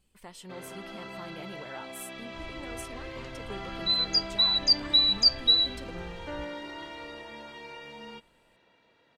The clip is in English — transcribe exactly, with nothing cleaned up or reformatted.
Professionals you can't find anywhere else, including those who aren't actively looking for a new job, but might be open to the